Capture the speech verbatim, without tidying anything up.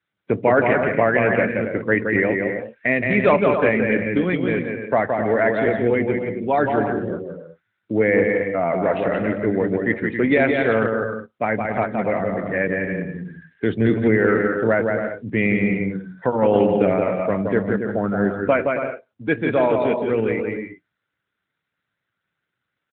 the bargain, the bargain is that's a great deal. And he's also saying that doing this proxy war actually avoids a larger war with uh, Russia, a nuclear war in the future. So yes, sure, Biden's talking about Armageddon. There's nuclear threats being hurled uh, from different corners, but this is all just really